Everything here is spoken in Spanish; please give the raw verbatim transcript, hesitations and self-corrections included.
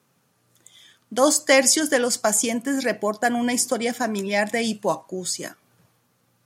Dos tercios de los pacientes reportan una historia familiar de hipoacusia.